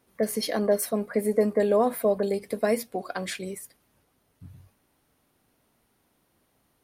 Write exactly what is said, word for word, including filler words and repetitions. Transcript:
das sich an das von Präsident Delors vorgelegte Weißbuch anschließt.